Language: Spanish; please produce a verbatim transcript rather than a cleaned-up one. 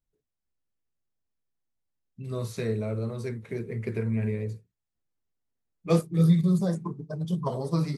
No sé, la verdad no sé en qué, en qué terminaría eso. Los, los Simpsons, ¿sabes por qué están hechos famosos?